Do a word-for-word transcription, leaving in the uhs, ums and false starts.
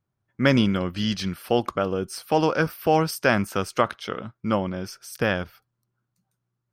Many Norwegian folk ballads follow a four-stanza structure known as stave.